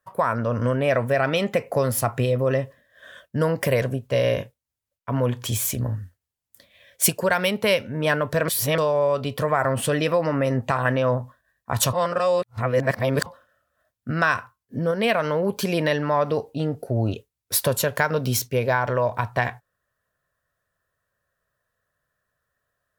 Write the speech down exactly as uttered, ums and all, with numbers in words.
Quando non ero veramente consapevole, non credere a moltissimo. Sicuramente mi hanno permesso di trovare un sollievo momentaneo a ciò, ma non erano utili nel modo in cui sto cercando di spiegarlo a te.